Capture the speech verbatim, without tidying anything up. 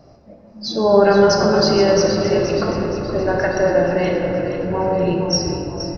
Su obra más conocida es el tríptico, es la Catedral de Maubeuge.